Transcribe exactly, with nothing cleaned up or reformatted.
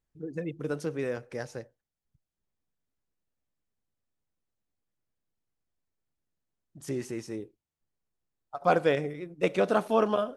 Se disfrutan sus videos, ¿qué hace? Sí, sí, sí. Aparte, ¿de qué otra forma